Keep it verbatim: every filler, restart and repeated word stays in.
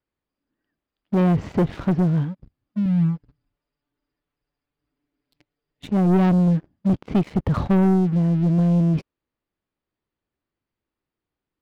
להיאסף חזרה. שהים מציף את החול והמים